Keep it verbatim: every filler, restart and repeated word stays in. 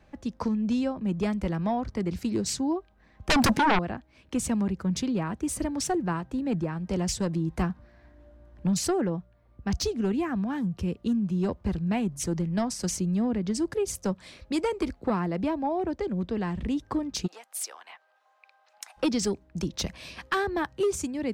con Dio mediante la morte del Figlio suo, tanto più ora che siamo riconciliati saremo salvati mediante la sua vita. Non solo, ma ci gloriamo anche in Dio per mezzo del nostro Signore Gesù Cristo, mediante il quale abbiamo ora ottenuto la riconciliazione. E Gesù dice: ama il Signore